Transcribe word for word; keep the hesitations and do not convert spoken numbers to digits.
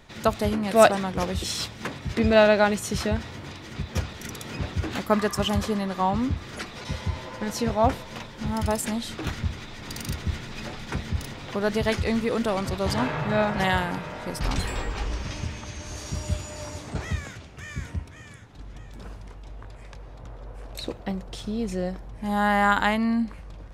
Doch, der hing jetzt Boah, zweimal, glaube ich. Ich bin mir leider gar nicht sicher. Er kommt jetzt wahrscheinlich hier in den Raum. Willst du hier rauf? Ja, weiß nicht. Oder direkt irgendwie unter uns oder so. Ja. Naja, hier ist dran. So ein Käse. Ja, ja, ein...